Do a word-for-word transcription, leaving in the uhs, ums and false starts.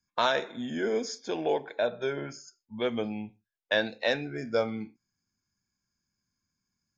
I used to look at those women and envy them.